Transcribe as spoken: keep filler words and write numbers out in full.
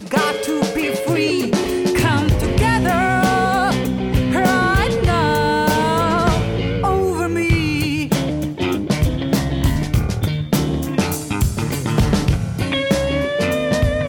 got to be free. Come together right now over me.